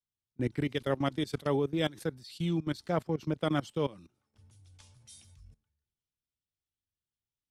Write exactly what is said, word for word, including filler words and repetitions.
Νεκροί και τραυματίες σε τραγωδία ανεξάρτητης Χίου με σκάφος μεταναστών.